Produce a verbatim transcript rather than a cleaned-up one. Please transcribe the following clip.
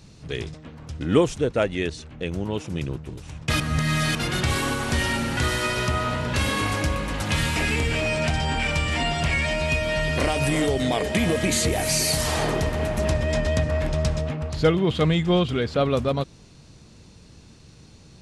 Los detalles en unos minutos. Radio Martí Noticias. Saludos amigos, les habla Damas.